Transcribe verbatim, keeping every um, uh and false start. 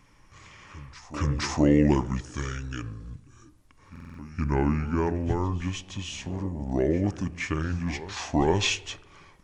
control everything, and you know, you gotta learn just to sort of roll with the changes, trust